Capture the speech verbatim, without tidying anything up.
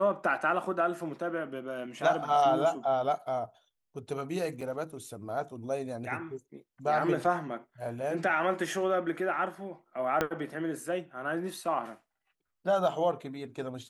هو بتاع تعالى خد ألف متابع ب- ب- مش عارف لا بفلوس وب... لا لا، كنت ببيع الجرابات والسماعات اونلاين، يعني يا كنت عم، يا عم بعمل فاهمك. انت اعلان. عملت الشغل ده قبل كده عارفه او عارف بيتعمل ازاي؟ انا عايز نفسي اعرف. لا ده حوار كبير كده، مش